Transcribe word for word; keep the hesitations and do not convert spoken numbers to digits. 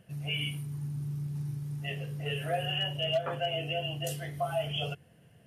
he, his, his residence and everything is in District five, so